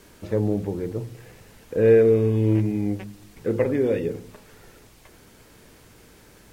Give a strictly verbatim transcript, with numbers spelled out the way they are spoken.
Hacemos un poquito. El, el partido de ayer.